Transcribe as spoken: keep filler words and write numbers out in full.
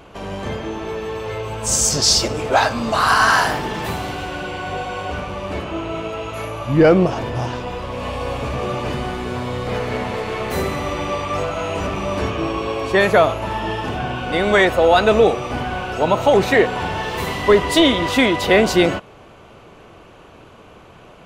此行圆满，圆满了。先生，您未走完的路，我们后世会继续前行。